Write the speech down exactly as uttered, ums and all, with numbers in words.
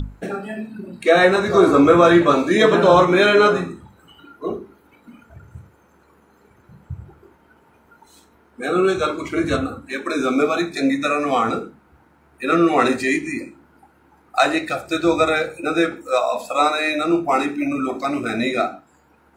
क्या इन्हां दी कोई जिम्मेवारी बनती है बतौर मेयर इन्हां दी? मैं उन्होंने गल कुछ नहीं चाहना, ये अपनी जिम्मेवारी चंगी तरह निभाण, इन्हां नूं निभाणी चाहिए है। अज एक हफ्ते तो अगर इन्हां दे अफसरां ने इन्हां नूं पानी पीण नूं लोकां नूं है नहीं गा,